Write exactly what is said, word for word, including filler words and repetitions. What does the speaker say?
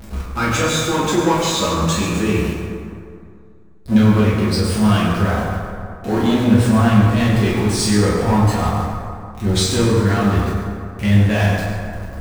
I just want to watch some T V. Nobody gives a flying crap, or even a flying pancake with syrup on top. You're still grounded, and that